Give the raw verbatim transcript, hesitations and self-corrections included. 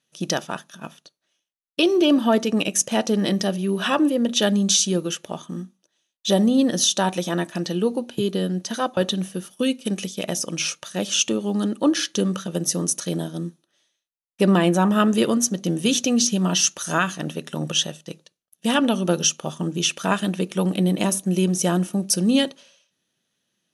Kita-Fachkraft. In dem heutigen Expertinnen-Interview haben wir mit Janine Schier gesprochen. Janine ist staatlich anerkannte Logopädin, Therapeutin für frühkindliche Ess- und Sprechstörungen und Stimmpräventionstrainerin. Gemeinsam haben wir uns mit dem wichtigen Thema Sprachentwicklung beschäftigt. Wir haben darüber gesprochen, wie Sprachentwicklung in den ersten Lebensjahren funktioniert,